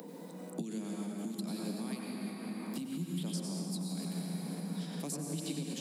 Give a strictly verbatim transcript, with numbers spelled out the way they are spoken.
Oder Blut allgemein, wie Blutplasma und so weiter. Was ein wichtiger